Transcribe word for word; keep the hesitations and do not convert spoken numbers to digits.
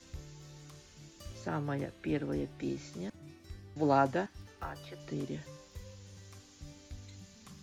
Самая первая песня Влада А четыре.